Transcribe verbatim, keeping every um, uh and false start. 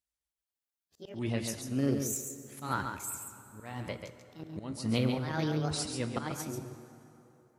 We have moose, fox, rabbit, and they will allow you to see a bison.